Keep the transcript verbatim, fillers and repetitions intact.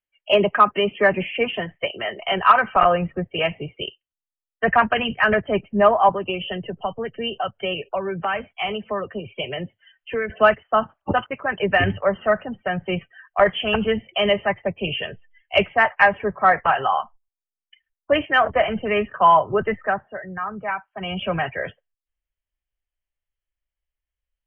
in the company's registration statement and other filings with the S E C. The company undertakes no obligation to publicly update or revise any forward-looking statements to reflect subsequent events or circumstances or changes in its expectations, except as required by law. Please note that in today's call, we'll discuss certain non-GAAP financial measures.